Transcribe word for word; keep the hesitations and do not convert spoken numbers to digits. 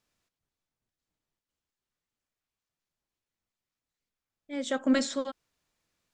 É, já começou